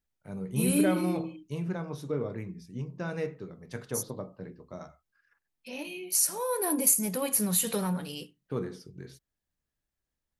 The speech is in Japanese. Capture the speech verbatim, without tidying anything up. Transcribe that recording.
あのインフラも、えー、インフラもすごい悪いんです。インターネットがめちゃくちゃ遅かったりとか。えー、そうなんですね。ドイツの首都なのに。そうです、そうです。